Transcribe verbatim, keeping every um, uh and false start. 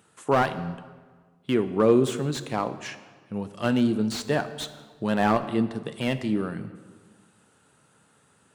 Frightened, he arose from his couch and with uneven steps went out into the anteroom.